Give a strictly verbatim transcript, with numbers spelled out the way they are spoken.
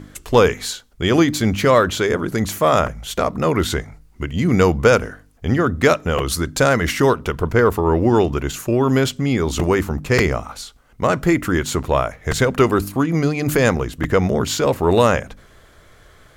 place. The elites in charge say everything's fine, stop noticing. But you know better. And your gut knows that time is short to prepare for a world that is four missed meals away from chaos. My Patriot Supply has helped over three million families become more self-reliant.